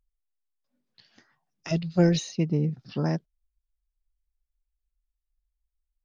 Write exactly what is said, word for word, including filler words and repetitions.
Adversity fled.